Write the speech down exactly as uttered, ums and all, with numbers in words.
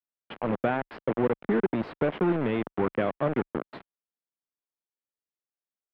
on the backs of what appear to be specially made workout undershirts.